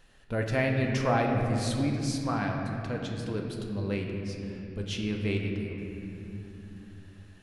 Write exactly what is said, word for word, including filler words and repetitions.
D'Artagnan tried with his sweetest smile to touch his lips to Milady's, but she evaded him.